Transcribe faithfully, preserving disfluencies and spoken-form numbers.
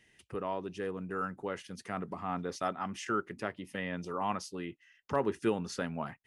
put all the Jalen Duren questions kind of behind us. I, I'm sure Kentucky fans are honestly probably feeling the same way.